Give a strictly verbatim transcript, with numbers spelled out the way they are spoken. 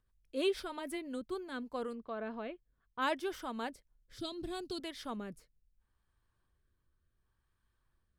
এই সমাজের নতুন নামকরণ করা হয় আর্য সমাজ সম্ভ্রান্তদের সমাজ।